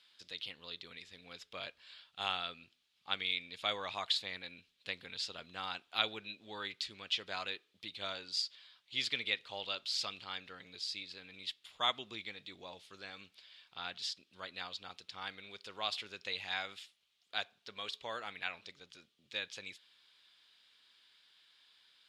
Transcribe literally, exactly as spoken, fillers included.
that they can't really do anything with. But, um, I mean, if I were a Hawks fan, and thank goodness that I'm not, I wouldn't worry too much about it because he's going to get called up sometime during this season, and he's probably going to do well for them. Uh, just right now is not the time. And with the roster that they have, at the most part, I mean, I don't think that the, that's any